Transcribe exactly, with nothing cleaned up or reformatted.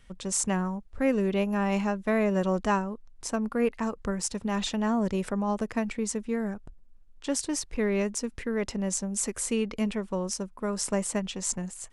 just now, preluding, I have very little doubt, some great outburst of nationality from all the countries of Europe, just as periods of Puritanism succeed intervals of gross licentiousness.